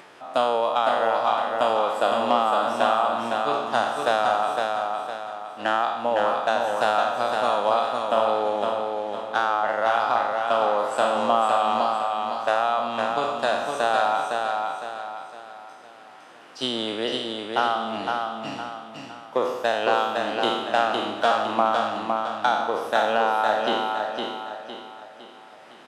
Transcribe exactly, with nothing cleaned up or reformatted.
โตอะระหะโตสัมมาสัมพุทธัสสะนะโมตัสสะภะคะวะโตอะระหะโตสัมมาสัมพุทธัสสะชีวิตังกุศลังจิตตังกัมมังอกุศลจิต